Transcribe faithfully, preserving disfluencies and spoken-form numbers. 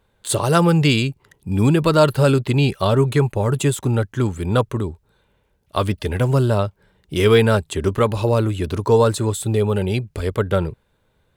చాలా మంది నూనె పదార్థాలు తిని ఆరోగ్యం పాడు చేసుకున్నట్లు విన్నప్పుడు, అవి తినడం వల్ల ఏవైనా చెడు ప్రభావాలు ఎదుర్కోవాల్సి వస్తుందేమోనని భయపడ్డాను.